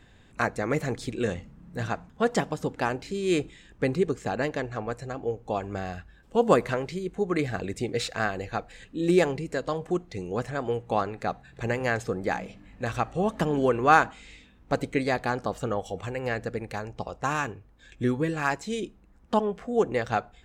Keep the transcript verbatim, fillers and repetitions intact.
อาจจะไม่ทันคิดเลยนะครับเพราะจากประสบการณ์ที่เป็นที่ปรึกษาด้านการทำวัฒนธรรมองค์กรมาเพราะบ่อยครั้งที่ผู้บริหารหรือทีม เอช อาร์ นะครับเลี่ยงที่จะต้องพูดถึงวัฒนธรรมองค์กรกับพนักงานส่วนใหญ่นะครับเพราะว่ากังวลว่าปฏิกิริยาการตอบสนองของพนักงานจะเป็นการต่อต้านหรือเวลาที่ต้องพูดเนี่ยครับ